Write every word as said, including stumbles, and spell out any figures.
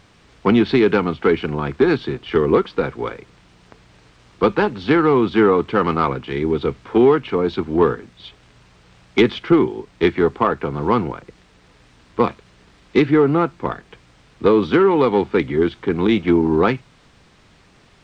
When you see a demonstration like this, it sure looks that way. But that zero zero terminology was a poor choice of words. It's true if you're parked on the runway. But if you're not parked, those zero-level figures can lead you right